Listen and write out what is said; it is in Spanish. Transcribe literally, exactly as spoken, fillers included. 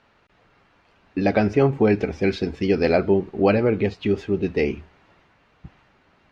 La canción fue el tercer sencillo del álbum Whatever Gets You Through the Day.